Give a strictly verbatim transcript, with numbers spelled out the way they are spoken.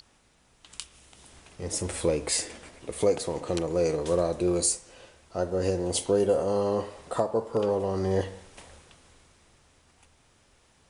and some flakes. The flakes won't come till later. What I'll do is I'll go ahead and spray the uh, copper pearl on there.